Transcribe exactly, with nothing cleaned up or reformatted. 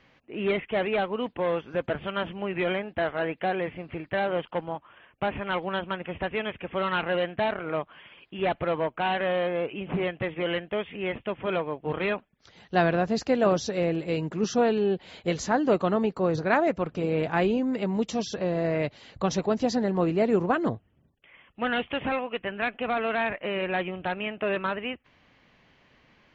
y es que había grupos de personas muy violentas, radicales, infiltrados, como pasa en algunas manifestaciones, que fueron a reventarlo y a provocar eh, incidentes violentos, y esto fue lo que ocurrió. La verdad es que los el, incluso el, el saldo económico es grave, porque hay muchas eh, consecuencias en el mobiliario urbano. Bueno, esto es algo que tendrá que valorar eh, el Ayuntamiento de Madrid,